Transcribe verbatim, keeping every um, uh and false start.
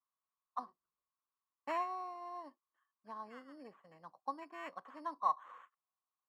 あ、ええ。いや、いいいですね。なんかコメディ私なんか